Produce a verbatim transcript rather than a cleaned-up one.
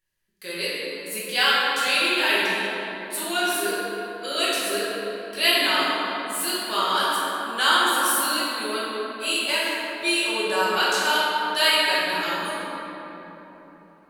کٔرِتھ زِ کیٛاہ ٹریکنگ آٮٔۍ ڈی ژور زٕ ٲٹھ زٕ ترٛے نو زٕ پانٛژ نو زٕ سۭتۍ میٚون ایی ایف پی او داواہ چھا طے کَرنہٕ آمُت؟